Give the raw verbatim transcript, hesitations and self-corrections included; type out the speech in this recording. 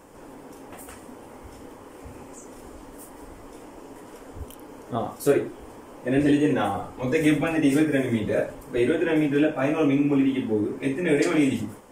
sorry என்னன்னு சொல்லிட்டேன்னா மொத்த கேப் வந்து இருபத்தி ரெண்டு மீட்டர். இப்போ இருபத்தி ரெண்டு மீட்டர்ல பதினோரு மின்மூலி இருக்க போகுது. எத்தனை இடைவெளி இருக்கு?